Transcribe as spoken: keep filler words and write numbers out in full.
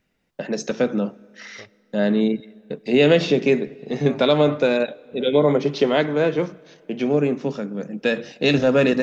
احنا استفدنا صح. يعني. هي ماشيه كده. اه. طالما انت الامور ما مشيتش معاك بقى، شوف الجمهور ينفخك بقى. انت ايه الغباء ده؟